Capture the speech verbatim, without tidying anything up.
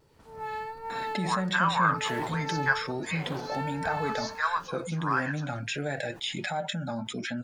第三阵线指印度除印度国民大会党和印度人民党之外的其他政党组成